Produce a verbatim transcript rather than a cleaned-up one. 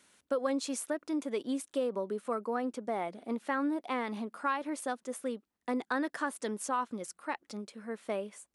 But when she slipped into the east gable before going to bed and found that Anne had cried herself to sleep, an unaccustomed softness crept into her face.